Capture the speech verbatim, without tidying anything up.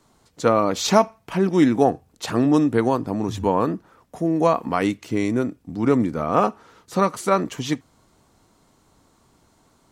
자, 샵 팔구일공, 장문 백 원, 단문 오십 원, 콩과 마이케이는 무료입니다. 설악산 조식